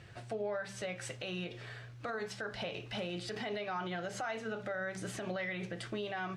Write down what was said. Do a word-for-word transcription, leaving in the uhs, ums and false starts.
four, six, eight birds per page, depending on, you know, the size of the birds, the similarities between them,